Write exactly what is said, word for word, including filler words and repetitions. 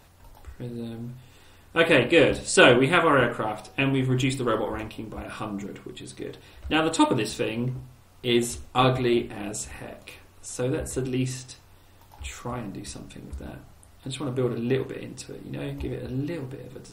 Prism. Okay, good. So we have our aircraft, and we've reduced the robot ranking by one hundred, which is good. Now the top of this thing is ugly as heck. So let's at least try and do something with that. I just want to build a little bit into it, you know, give it a little bit of a